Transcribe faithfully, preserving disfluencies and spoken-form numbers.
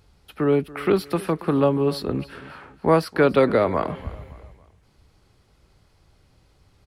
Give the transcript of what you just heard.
Spirit, Christopher Columbus, and Vasco da Gama.